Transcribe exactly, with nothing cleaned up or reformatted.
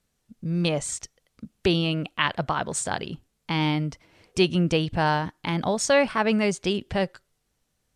missed being at a Bible study and digging deeper, and also having those deeper